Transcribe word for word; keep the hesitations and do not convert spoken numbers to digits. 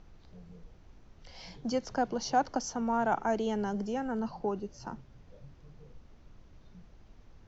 Детская площадка Самара Арена, где она находится?